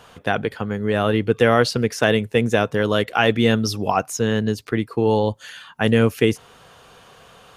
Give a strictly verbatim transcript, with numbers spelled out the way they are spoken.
that becoming reality. But there are some exciting things out there, like I B M's Watson is pretty cool. I know Facebook